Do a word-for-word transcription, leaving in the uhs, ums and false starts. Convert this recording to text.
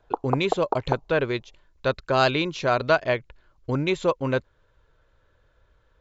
ਉੱਨੀ ਸੌ ਅਠੱਤਰ ਵਿੱਚ ਤਤਕਾਲੀਨ ਸ਼ਾਰਦਾ ਐਕਟ, ਉੱਨੀ ਸੌ ਉਨੱਤੀ